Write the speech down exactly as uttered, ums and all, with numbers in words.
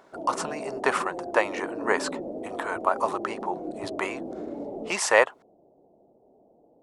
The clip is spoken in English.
utterly indifferent to danger and risk incurred by other people is B. He said,